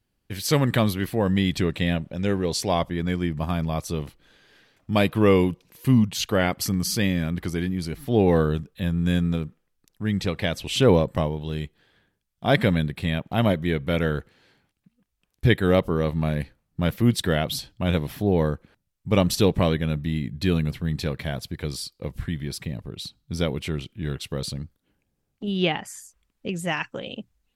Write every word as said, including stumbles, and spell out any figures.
if someone comes before me to a camp and they're real sloppy and they leave behind lots of micro food scraps in the sand because they didn't use a floor, and then the ringtail cats will show up probably. I come into camp, I might be a better picker-upper of my, my food scraps, might have a floor, but I'm still probably going to be dealing with ringtail cats because of previous campers. Is that what you're you're expressing? Yes, exactly.